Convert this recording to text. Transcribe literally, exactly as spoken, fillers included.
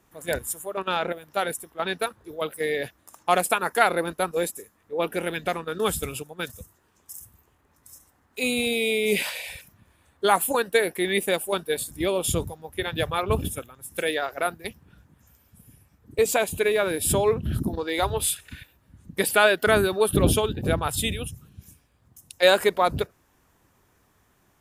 espacial. Se fueron a reventar este planeta, igual que ahora están acá reventando este, igual que reventaron el nuestro en su momento. Y la fuente, que dice fuentes, Dios o como quieran llamarlo, esta es la estrella grande, esa estrella de sol, como digamos, que está detrás de vuestro sol, se llama Sirius, es la que patro